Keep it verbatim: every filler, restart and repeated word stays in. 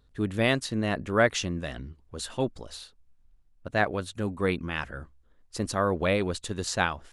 To advance in that direction, then, was hopeless. But that was no great matter, since our way was to the south,